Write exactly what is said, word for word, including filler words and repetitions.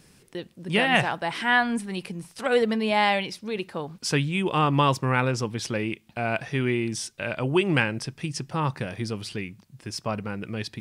the, the yeah. guns out of their hands, and then you can throw them in the air, and it's really cool. So you are Miles Morales, obviously, uh, who is uh, a wingman to Peter Parker, who's obviously the Spider-Man that most people